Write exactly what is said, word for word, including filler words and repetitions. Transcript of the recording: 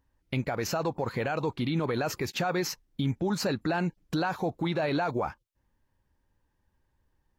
encabezado por Gerardo Quirino Velázquez Chávez, impulsa el plan Tlajo Cuida el Agua.